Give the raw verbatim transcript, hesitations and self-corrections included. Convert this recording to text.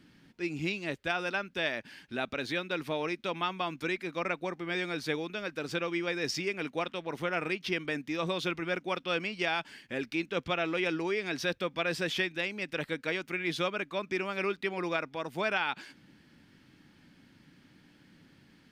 Tingín está adelante. La presión del favorito Man Van Free, que corre a cuerpo y medio en el segundo. En el tercero Viva y de sí. En el cuarto por fuera Richie. En veintidós dos el primer cuarto de milla. El quinto es para Loyal Louis. En el sexto aparece Shane Day. Mientras que el Coyote Friendly Summer continúa en el último lugar por fuera.